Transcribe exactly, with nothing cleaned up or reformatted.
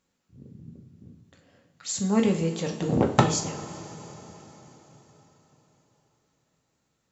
с моря ветер дул песня